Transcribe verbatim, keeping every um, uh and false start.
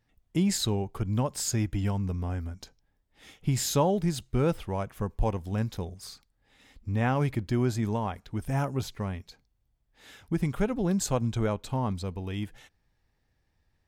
Esau could not see beyond the moment. He sold his birthright for a pot of lentils. Now he could do as he liked, without restraint. With incredible insight into our times, I believe,